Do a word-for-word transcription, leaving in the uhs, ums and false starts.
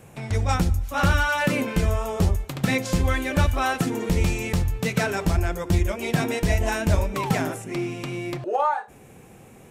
You are falling low. Make sure you not fall too deep. The gal up and I broke it down in a me bed and now me can't sleep. What?